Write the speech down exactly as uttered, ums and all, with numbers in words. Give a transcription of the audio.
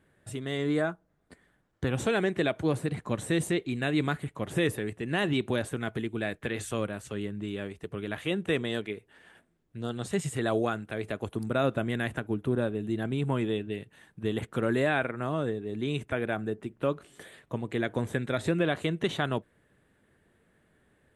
y media, pero solamente la pudo hacer Scorsese y nadie más que Scorsese, ¿viste? Nadie puede hacer una película de tres horas hoy en día, ¿viste? Porque la gente medio que no, no sé si se la aguanta, ¿viste? Acostumbrado también a esta cultura del dinamismo y de, de- del scrollear, ¿no? De- del Instagram, de TikTok, como que la concentración de la gente ya no